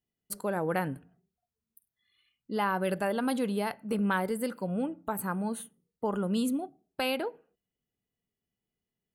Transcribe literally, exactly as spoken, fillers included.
colaborando. La verdad, la mayoría de madres del común pasamos por lo mismo, pero